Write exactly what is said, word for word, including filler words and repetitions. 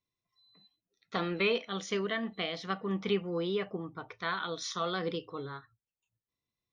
També el seu gran pes va contribuir a compactar el sòl agrícola.